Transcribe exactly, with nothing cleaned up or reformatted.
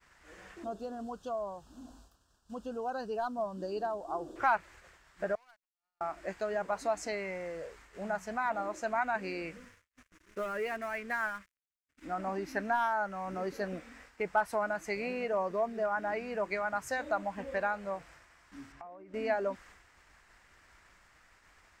no tienen mucho, muchos lugares, digamos, donde ir a, a buscar. Pero bueno, esto ya pasó hace una semana, dos semanas y todavía no hay nada. No nos dicen nada, no nos dicen qué paso van a seguir o dónde van a ir o qué van a hacer. Estamos esperando a hoy día lo